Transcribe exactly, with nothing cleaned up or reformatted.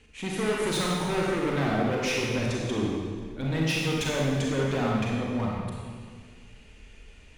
She thought for some quarter of an hour what she had better do, and then she determined to go down to him at once.